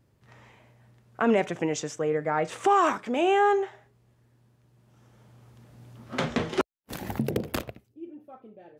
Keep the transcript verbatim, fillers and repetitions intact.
I'm gonna have to finish this later, guys. Fuck, man! Even fucking better.